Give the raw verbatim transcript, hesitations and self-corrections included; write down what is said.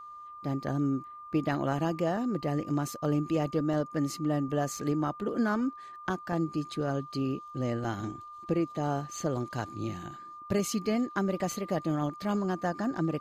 Dan dalam bidang olahraga, medali emas Olimpiade Melbourne seribu sembilan ratus lima puluh enam akan dijual di lelang. Berita selengkapnya. Presiden Amerika Serikat Donald Trump mengatakan Amerika